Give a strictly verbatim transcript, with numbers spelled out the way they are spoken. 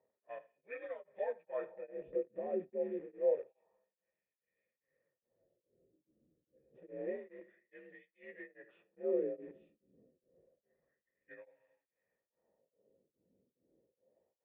Uh, women are judged by things that guys don't even notice. To me, in the eating experience, you know,